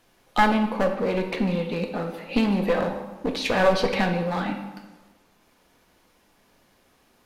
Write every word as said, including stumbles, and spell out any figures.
unincorporated community of Haneyville, which straddles the county line.